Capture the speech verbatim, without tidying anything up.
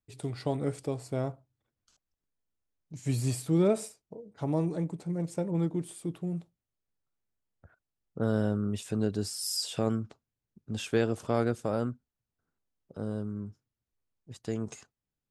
Richtung schon öfters, ja. Wie siehst du das? Kann man ein guter Mensch sein, ohne Gutes zu tun? Ähm, ich finde das schon eine schwere Frage vor allem. Ähm, ich denke,